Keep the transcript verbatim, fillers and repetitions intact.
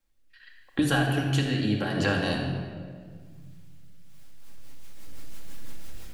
Güzel, Türkçe de iyi bence hani.